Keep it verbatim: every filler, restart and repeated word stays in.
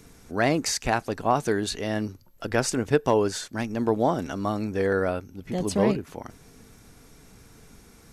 ranks Catholic authors, and Augustine of Hippo is ranked number one among their uh, the people That's who voted right. for him.